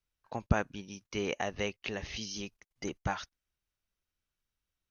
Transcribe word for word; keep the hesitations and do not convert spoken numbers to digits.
compatibilité avec la physique des particles.